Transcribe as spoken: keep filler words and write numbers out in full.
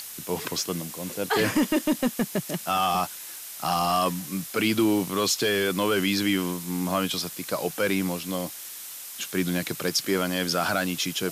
po poslednom koncerte. A, a prídu proste nové výzvy, hlavne čo sa týka opery, možno už prídu nejaké predspievanie v zahraničí, čo je